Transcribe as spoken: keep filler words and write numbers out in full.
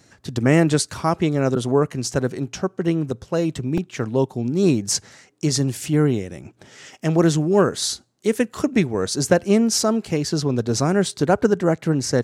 To demand just copying another's work instead of interpreting the play to meet your local needs is infuriating. And what is worse, if it could be worse, is that in some cases when the designer stood up to the director and said,